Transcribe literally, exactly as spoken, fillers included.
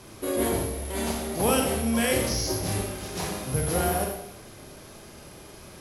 What makes the grass